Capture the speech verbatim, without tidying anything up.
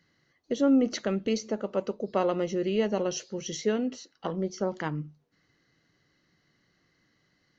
És un migcampista que pot ocupar la majoria de les posicions al mig del camp.